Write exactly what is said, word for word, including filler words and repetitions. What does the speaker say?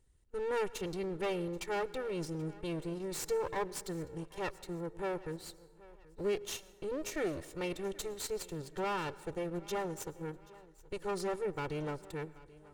The merchant in vain tried to reason with Beauty, who still obstinately kept to her purpose, which, in truth, made her two sisters glad, for they were jealous of her, because everybody loved her.